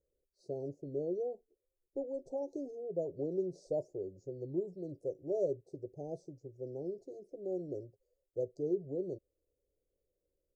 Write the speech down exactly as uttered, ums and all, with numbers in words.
Sound familiar? But we're talking here about women's suffrage and the movement that led to the passage of the nineteenth Amendment that gave women